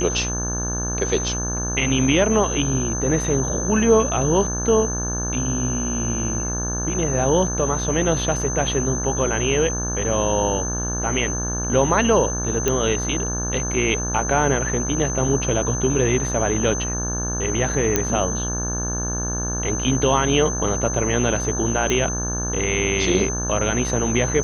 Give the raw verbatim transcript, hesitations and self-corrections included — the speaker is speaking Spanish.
noche. ¿Qué fecha? En invierno y tenés en julio, agosto y fines de agosto más o menos ya se está yendo un poco la nieve, pero también lo malo, te lo tengo que decir, es que acá en Argentina está mucho la costumbre de irse a Bariloche, de viaje de egresados. En quinto año, cuando estás terminando la secundaria, eh, ¿sí? organizan un viaje